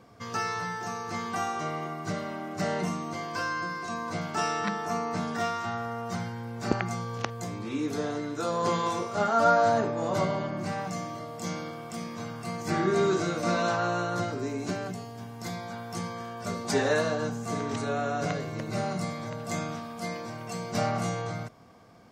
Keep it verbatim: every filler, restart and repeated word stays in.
And even though I walk through the valley of death and dying,